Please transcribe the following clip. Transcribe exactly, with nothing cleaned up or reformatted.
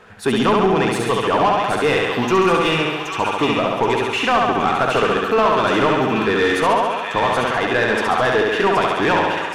그래서 이런 부분에 있어서 명확하게 구조적인 접근과 거기에서 필요한 부분, 아까처럼 클라우드나 이런 부분들에 대해서 정확한 가이드라인을 잡아야 될 필요가 있고요.